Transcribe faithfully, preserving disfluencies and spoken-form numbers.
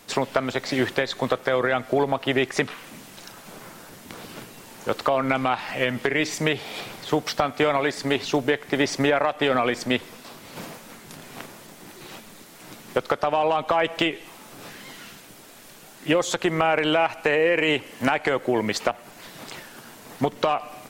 tämmöiseksi yhteiskuntateorian kulmakiviksi, jotka on nämä empirismi, substantionalismi, subjektivismi ja rationalismi, jotka tavallaan kaikki jossakin määrin lähtee eri näkökulmista, mutta